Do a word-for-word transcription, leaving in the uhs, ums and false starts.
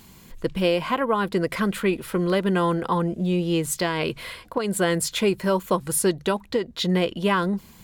The pair had arrived in the country from Lebanon on New Year's Day. Queensland's Chief Health Officer, Doctor Jeanette Young,